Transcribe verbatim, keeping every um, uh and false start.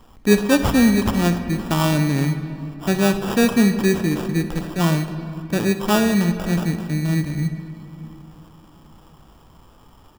The affection you cast to Solomon has left certain visits to the precise that require my presence in London.